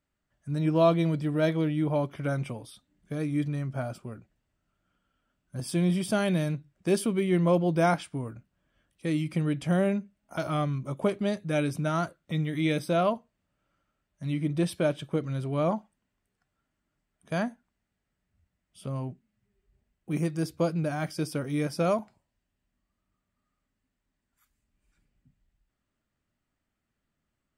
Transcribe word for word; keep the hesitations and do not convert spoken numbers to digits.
And then you log in with your regular U-Haul credentials. Okay, username and password. As soon as you sign in, this will be your mobile dashboard. Okay, you can return um, equipment that is not in your E S L, and you can dispatch equipment as well. Okay, so we hit this button to access our E S L.